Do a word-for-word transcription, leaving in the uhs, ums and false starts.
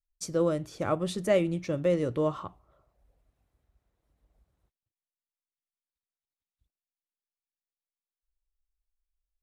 期的问题，而不是在于你准备的有多好。